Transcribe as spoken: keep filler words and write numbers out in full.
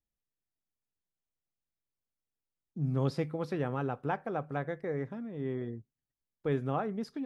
No sé cómo se llama la placa, la placa que dejan. Eh, pues no, ahí mis